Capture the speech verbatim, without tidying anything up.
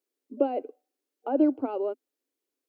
But other problems